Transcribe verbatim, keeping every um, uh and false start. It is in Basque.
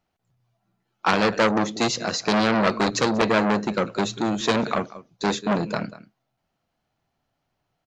Hala eta guztiz, azkenean bakoitzak bere aldetik aurkeztu zen hauteskundeetan.